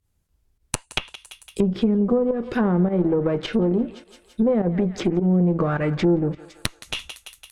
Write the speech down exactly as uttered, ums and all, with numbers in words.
I kin godi apar ma i lobo Acholi me abic kilwongo ni got Ajulu.